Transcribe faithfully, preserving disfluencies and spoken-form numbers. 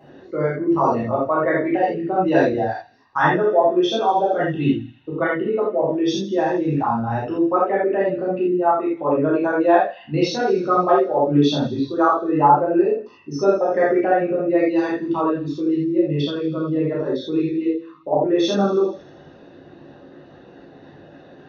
two thousand और per capita income दिया गया है and the population of the country, तो कंट्री का पॉपुलेशन क्या है ये निकालना है। तो पर कैपिटा इनकम के लिए यहाँ पे एक फॉर्मूला लिखा गया है नेशनल इनकम बाय पॉपुलेशन, जिसको आप याद कर ले। इसका पर कैपिटा इनकम दिया गया है टू थाउजेंड, इसको लिख दिए। नेशनल इनकम दिया गया था, इसको लिख दिए। पॉपुलेशन हम लोग